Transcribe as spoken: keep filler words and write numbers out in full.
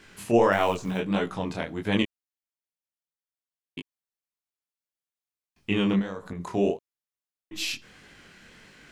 four hours and had no contact with anyone in an American court, which